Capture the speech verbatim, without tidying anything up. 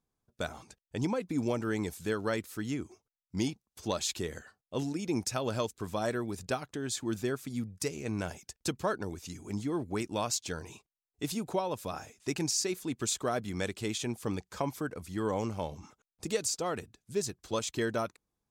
Bound, and you might be wondering if they're right for you. Meet PlushCare, a leading telehealth provider with doctors who are there for you day and night to partner with you in your weight loss journey. If you qualify, they can safely prescribe you medication from the comfort of your own home. To get started, visit plushcare dot com.